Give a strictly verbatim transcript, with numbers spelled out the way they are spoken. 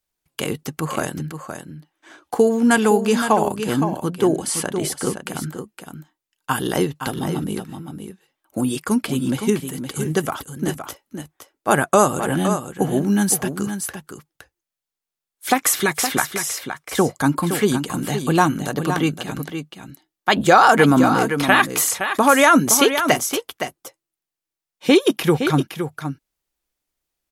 ute på sjön. Ute på sjön. Korna låg i hagen och dåsade i skuggan. Alla utom mamma Mu. Hon gick omkring med huvudet under vattnet. Bara öronen och hornen stack upp. Flax, flax, flax, flax, flax. Kråkan kom flygande och landade på bryggan. Vad gör du, mamma Mu? Krax! Vad har du i ansiktet? Hej, kråkan!